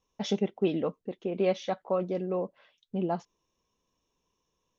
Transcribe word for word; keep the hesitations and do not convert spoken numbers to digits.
Piace per quello, perché riesce a coglierlo nella